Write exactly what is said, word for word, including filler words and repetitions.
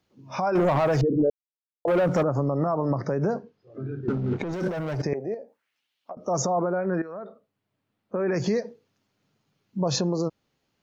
hal ve hareketler sahabeler tarafından ne yapılmaktaydı? Gözetlenmekteydi. Hatta sahabeler ne diyorlar? Öyle ki başımızın